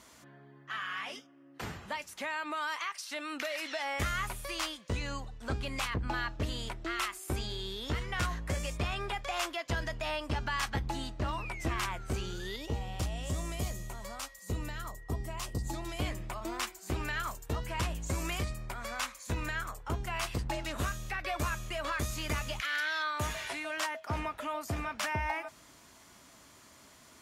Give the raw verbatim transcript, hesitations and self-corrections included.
I lights, camera, action, baby. I see you looking at my P I C. I know. 그게 땡겨 땡겨 좀 더 땡겨 봐봐 기동 타지. Zoom in, uh-huh. Zoom out, okay. Zoom in, uh-huh. Zoom out, okay. Zoom in, uh-huh. Zoom out, okay. Baby 확 가게 확대 확실하게 out. Do you like all my clothes in my bag?